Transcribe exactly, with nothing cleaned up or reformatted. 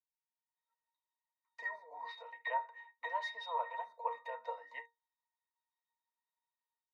Té un gust delicat gràcies a la gran qualitat de la llet